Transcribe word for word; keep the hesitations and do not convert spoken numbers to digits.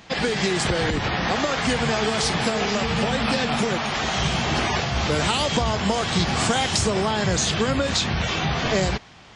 Big East, baby. I'm not giving that Russian title up quite that quick. But how about Markey cracks the line of scrimmage and